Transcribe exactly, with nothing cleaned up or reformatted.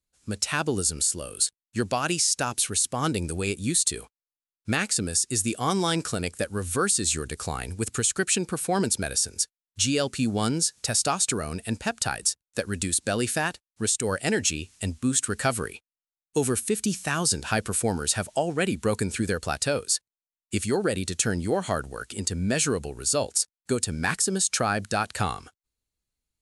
Metabolism slows. Your body stops responding the way it used to. Maximus is the online clinic that reverses your decline with prescription performance medicines, G L P ones, testosterone, and peptides that reduce belly fat, restore energy, and boost recovery. Over fifty thousand high performers have already broken through their plateaus. If you're ready to turn your hard work into measurable results, go to maximus tribe dot com.